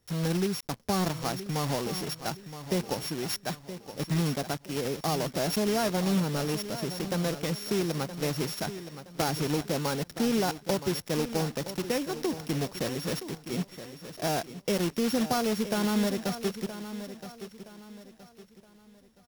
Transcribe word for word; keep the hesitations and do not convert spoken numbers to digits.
lista parhaista mahdollisista tekosyistä, että minkä takia ei aloita. Ja se oli aivan ihana lista, siis sitä melkein silmät vesissä pääsi lukemaan, että kyllä opiskelukontekstit ja ihan tutkimuksellisestikin. Ää, erityisen paljon sitä on Amerikassa tutkittu.